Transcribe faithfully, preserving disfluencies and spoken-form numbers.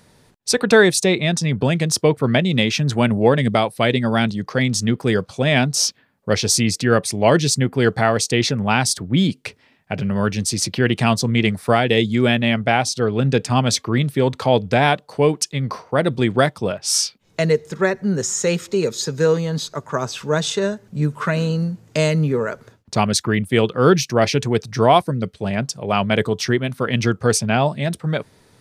Secretary of State Antony Blinken spoke for many nations when warning about fighting around Ukraine's nuclear plants. Russia seized Europe's largest nuclear power station last week. At an Emergency Security Council meeting Friday, U N Ambassador Linda Thomas-Greenfield called that, quote, incredibly reckless. And it threatened the safety of civilians across Russia, Ukraine, and Europe. Thomas-Greenfield urged Russia to withdraw from the plant, allow medical treatment for injured personnel, and permit